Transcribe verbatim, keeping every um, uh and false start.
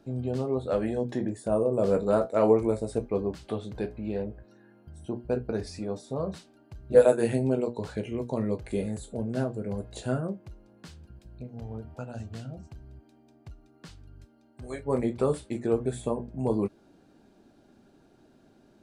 Yo no los había utilizado, la verdad. Hourglass hace productos de piel súper preciosos. Y ahora déjenmelo cogerlo con lo que es una brocha. Y me voy para allá. Muy bonitos y creo que son modulares.